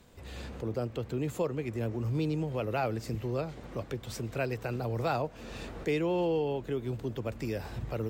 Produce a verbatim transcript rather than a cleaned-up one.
Por lo tanto, este uniforme, que tiene algunos mínimos valorables, sin duda, los aspectos centrales están abordados, pero creo que es un punto de partida para lo